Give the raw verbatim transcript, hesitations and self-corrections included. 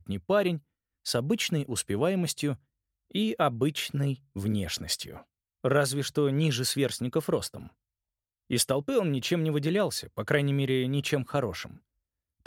не парень, с обычной успеваемостью и обычной внешностью, разве что ниже сверстников ростом. Из толпы он ничем не выделялся, по крайней мере, ничем хорошим.